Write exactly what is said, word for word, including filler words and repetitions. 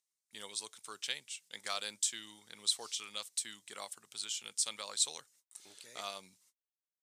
you know, was looking for a change and got into and was fortunate enough to get offered a position at Sun Valley Solar. Okay. Um,